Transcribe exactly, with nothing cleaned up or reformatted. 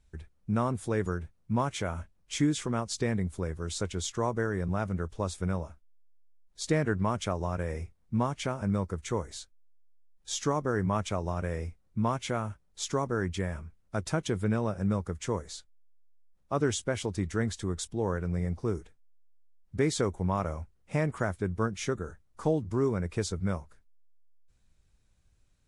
Non-flavored, matcha, choose from outstanding flavors such as strawberry and lavender plus vanilla. Standard matcha latte, matcha and milk of choice. Strawberry matcha latte, matcha, strawberry jam, a touch of vanilla and milk of choice. Other specialty drinks to explore at Inle include Beso Quemado, handcrafted burnt sugar, cold brew and a kiss of milk.